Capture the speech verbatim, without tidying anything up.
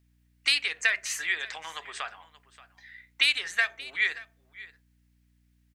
第一点在十月的通通都不算哦。第一点是在五月的，